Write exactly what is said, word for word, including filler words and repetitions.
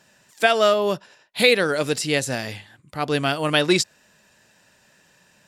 fellow hater of the T S A. Probably my one of my least